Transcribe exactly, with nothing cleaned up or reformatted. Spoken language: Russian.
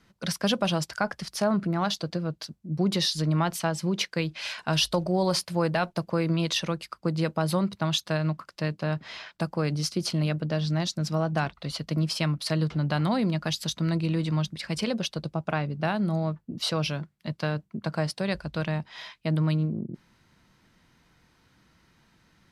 Расскажи, пожалуйста, как ты в целом поняла, что ты вот будешь заниматься озвучкой, что голос твой, да, такой имеет широкий какой диапазон, потому что, ну, как-то это такое, действительно, я бы даже, знаешь, назвала дар. То есть это не всем абсолютно дано, и мне кажется, что многие люди, может быть, хотели бы что-то поправить, да, но все же это такая история, которая, я думаю,